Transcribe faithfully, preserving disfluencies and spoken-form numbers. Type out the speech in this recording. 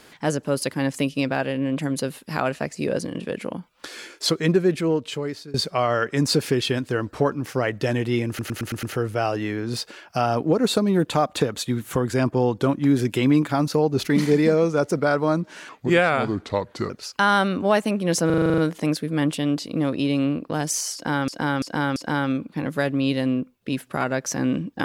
as opposed to kind of thinking about it in terms of how it affects you as an individual? So individual choices are insufficient. They're important for identity and for, for, for values. Uh, what are some of your top tips? You, for example, don't use a gaming console to stream videos. That's a bad one. What yeah. are some other top tips? Um, well, I think, you know, some of the things we've mentioned, you know, eating less um, um, um, um, kind of red meat and beef products and